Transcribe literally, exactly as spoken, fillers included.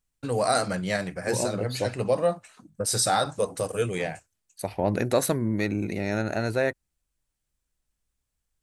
وامن يعني. بحس انا وأنضف بحب صح. شكل بره، بس ساعات بضطر له يعني. صح وأنضف. أنت أصلا من ال... يعني أنا أنا زيك